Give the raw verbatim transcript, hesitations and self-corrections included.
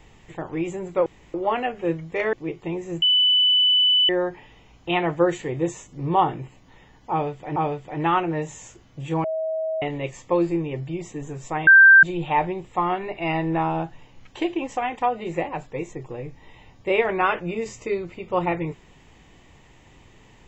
different reasons, but one of the very weird things is your anniversary this month of, of Anonymous joining and exposing the abuses of Scientology, having fun, and uh, kicking Scientology's ass, basically. They are not used to people having